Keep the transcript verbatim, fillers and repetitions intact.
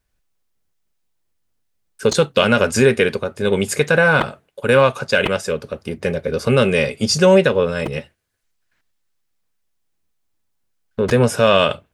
そう、ちょっと穴がずれてるとかっていうのを見つけたら、これは価値ありますよとかって言ってんだけど、そんなのね、一度も見たことないね。そう、でもさ、